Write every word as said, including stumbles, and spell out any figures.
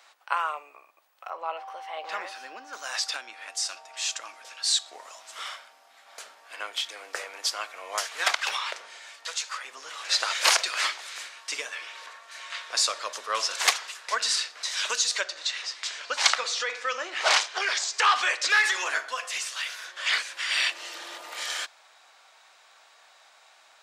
Um, a lot of cliffhangers. Tell me something, when's the last time you had something stronger than a squirrel? I know what you're doing, Damon. It's not gonna work. Yeah, come on. Don't you crave a little? Stop it. Let's do it. Together. I saw a couple girls out there. Or just, let's just cut to the chase. Let's just go straight for Elena. Stop it! Imagine what her blood tastes like.